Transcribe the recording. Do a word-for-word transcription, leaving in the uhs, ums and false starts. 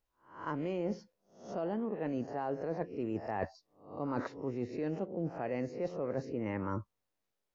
A més, solen organitzar altres activitats, com exposicions o conferències sobre cinema.